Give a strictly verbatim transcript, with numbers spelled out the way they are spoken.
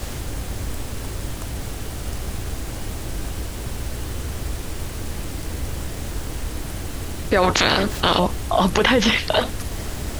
标准啊，哦，不太简单。